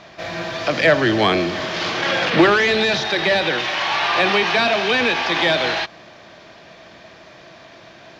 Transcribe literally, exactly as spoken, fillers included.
of everyone. We're in this together, and we've got to win it together.